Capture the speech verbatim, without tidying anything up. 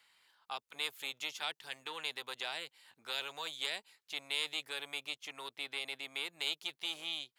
अपने फ्रिज शा ठंडे होने दे बजाए गर्म होइयै चेन्नई दी गर्मी गी चनौती देने दी मेद नेईं कीती ही।